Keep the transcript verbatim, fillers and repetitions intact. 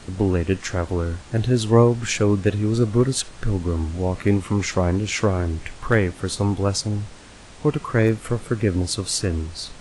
a belated traveler, and his robe showed that he was a Buddhist pilgrim walking from shrine to shrine to pray for some blessing or to crave for forgiveness of sins.